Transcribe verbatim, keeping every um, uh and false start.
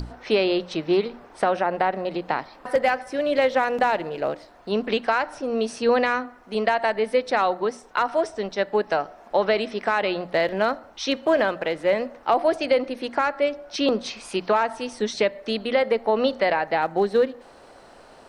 fie ei civili sau jandarmi militari. Față de acțiunile jandarmilor implicați în misiunea din data de zece august, a fost începută o verificare internă și până în prezent au fost identificate cinci situații susceptibile de comiterea de abuzuri